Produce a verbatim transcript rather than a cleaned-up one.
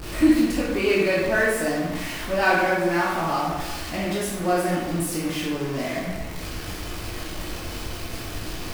to be a good person without drugs and alcohol, and it just wasn't instinctually there.